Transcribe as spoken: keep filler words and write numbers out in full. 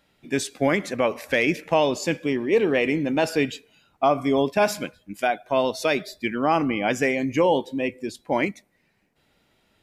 this point about faith, Paul is simply reiterating the message of the Old Testament. In fact, Paul cites Deuteronomy, Isaiah, and Joel to make this point.